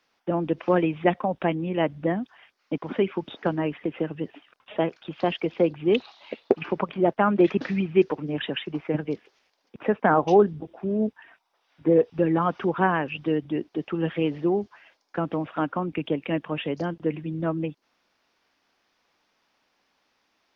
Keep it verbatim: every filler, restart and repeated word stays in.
Donc, de pouvoir les accompagner là-dedans. Mais pour ça, il faut qu'ils connaissent les services, qu'ils sachent que ça existe. Il ne faut pas qu'ils attendent d'être épuisés pour venir chercher des services. Et ça, c'est un rôle beaucoup de, de l'entourage, de, de, de tout le réseau, quand on se rend compte que quelqu'un est proche aidant, de lui nommer.